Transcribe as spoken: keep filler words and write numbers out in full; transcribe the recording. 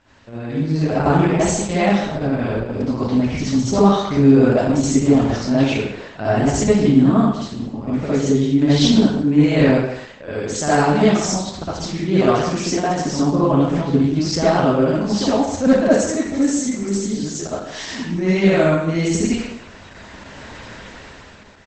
Euh, il nous est apparu assez clair, euh, donc, quand on a écrit son histoire, que bah, Odyssée était un personnage euh, assez féminin, puisque donc, encore une fois il s'agit d'une machine, mais euh, euh, ça avait un sens particulier. Alors est-ce que je sais pas, est-ce que c'est encore l'influence de Lily Oscar, euh, l'inconscience, c'est possible aussi, je sais pas. Mais, euh, mais c'était